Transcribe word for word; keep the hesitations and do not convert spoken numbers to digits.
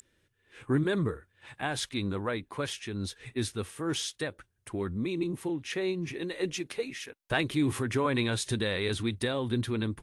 Remember, asking the right questions is the first step toward meaningful change in education. Thank you for joining us today as we delved into an important